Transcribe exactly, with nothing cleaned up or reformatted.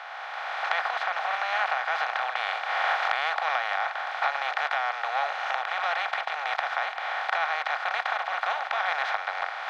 Beku sanhornaया रागा जोंथावदि बे गलाया आंनि गोदान न'आव मोब्लिबारि फिटिंनि थाखाय गाहाय थाखोनि थारफोरखौ बाहायनो सानदोंमोन।